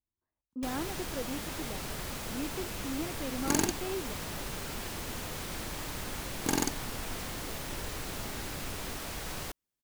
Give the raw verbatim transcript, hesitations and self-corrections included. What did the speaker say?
ഞാനത് പ്രതീക്ഷിച്ചില്ല. വീട്ടിൽ ഇങ്ങനെ പെരുമാറിയിട്ടേയില്ല.